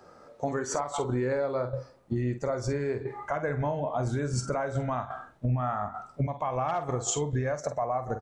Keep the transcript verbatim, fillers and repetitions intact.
conversar sobre ela e trazer, cada irmão às vezes traz uma, uma, uma palavra sobre esta palavra